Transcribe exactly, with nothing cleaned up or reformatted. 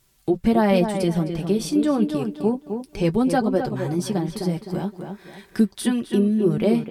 오페라의 주제 선택에 신중을 기했고 대본 작업에도 많은 시간을 투자했고요. 극중 인물의